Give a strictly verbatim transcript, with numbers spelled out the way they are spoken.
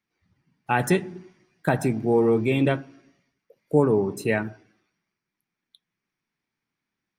Ate kati ggwe olwo ogenda kukola otya?